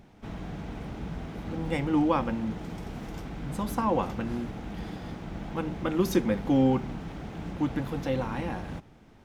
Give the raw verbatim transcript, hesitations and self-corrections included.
มันไงไม่รู้อ่ะมันเศร้าๆอ่ะมันมันมันรู้สึกเหมือนกูกูเป็นคนใจร้ายอ่ะ